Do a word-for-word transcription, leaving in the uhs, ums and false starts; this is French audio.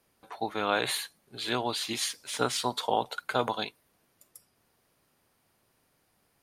Prouveiresse, zéro six, cinq cent trente Cabris